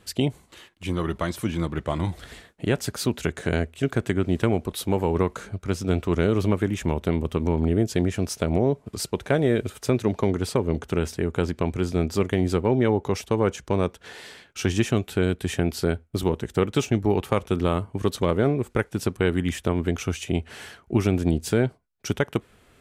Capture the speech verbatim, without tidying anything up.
Dzień dobry Państwu, dzień dobry Panu. Jacek Sutryk kilka tygodni temu podsumował rok prezydentury. Rozmawialiśmy o tym, bo to było mniej więcej miesiąc temu. Spotkanie w Centrum Kongresowym, które z tej okazji pan prezydent zorganizował, miało kosztować ponad sześćdziesiąt tysięcy złotych. Teoretycznie było otwarte dla wrocławian. W praktyce pojawili się tam w większości urzędnicy. Czy tak to